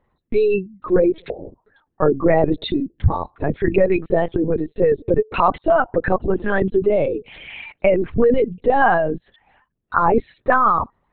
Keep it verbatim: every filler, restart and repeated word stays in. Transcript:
be grateful or gratitude prompt. I forget exactly what it says, but it pops up a couple of times a day. And when it does, I stop